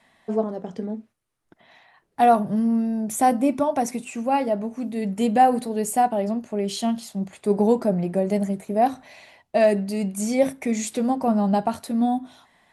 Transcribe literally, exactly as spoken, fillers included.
Avoir un appartement? Alors, on- ça dépend parce que tu vois, il y a beaucoup de débats autour de ça, par exemple pour les chiens qui sont plutôt gros comme les Golden Retrievers, euh, de dire que justement quand on est en appartement,